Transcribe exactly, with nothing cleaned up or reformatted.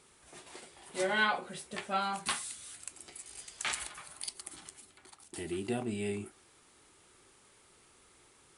You're out, Christopher. Eddie W.